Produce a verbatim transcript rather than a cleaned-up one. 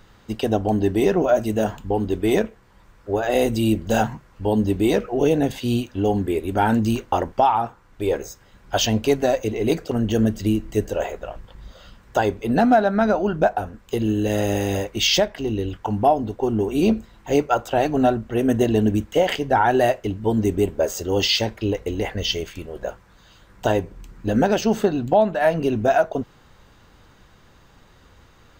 دي كده بوند بير، وادي ده بوند بير، وادي ده بوند بير، وهنا في لون بير، يبقى عندي أربعة بيرز، عشان كده الالكترون جيومتري تتراهيدرال. طيب انما لما اجي اقول بقى الشكل للكومباوند كله ايه، هيبقى ترايجونال بيراميدال، لانه بيتاخد على البوند بير بس، اللي هو الشكل اللي احنا شايفينه ده. طيب لما اجي اشوف البوند انجل بقى، كنت